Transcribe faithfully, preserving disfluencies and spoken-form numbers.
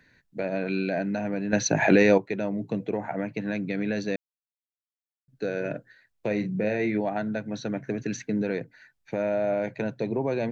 بل لأنها مدينة ساحلية وكده، وممكن تروح أماكن هناك جميلة زي آه، قايتباي، وعندك مثلا مكتبة الإسكندرية. فكانت تجربة جميلة.